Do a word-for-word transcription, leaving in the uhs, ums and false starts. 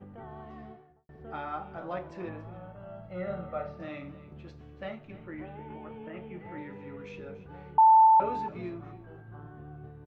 Uh, I'd like to end by saying just thank you for your support. Thank you for your viewership. Those of you